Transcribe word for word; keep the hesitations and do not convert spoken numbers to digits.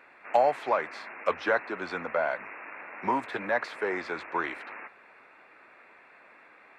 All flights, objective is in the bag. Move to next phase as briefed.